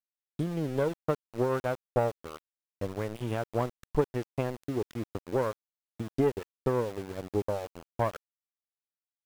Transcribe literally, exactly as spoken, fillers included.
He knew no such word as falter, and when he had once put his hand to a piece of work, he did it thoroughly and with all his heart.